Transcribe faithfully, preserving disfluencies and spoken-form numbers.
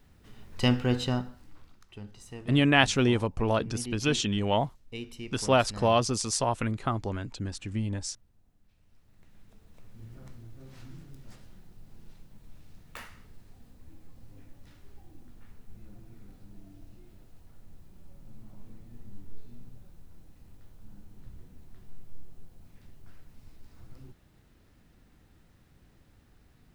Temperature twenty-seven. And you're naturally of a polite disposition, you are. This last clause is a softening compliment to Mister Venus.